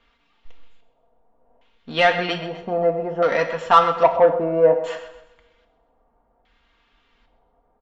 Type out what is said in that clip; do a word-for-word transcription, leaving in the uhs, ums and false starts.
Я, глядишь, ненавижу, это самый плохой певец.